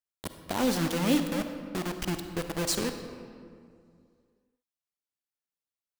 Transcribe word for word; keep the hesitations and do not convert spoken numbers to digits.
Thousand and eight, he repeated with a whistle.